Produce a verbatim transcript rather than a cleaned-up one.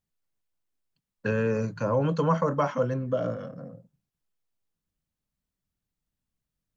آه، ك- هو متمحور بقى حوالين بقى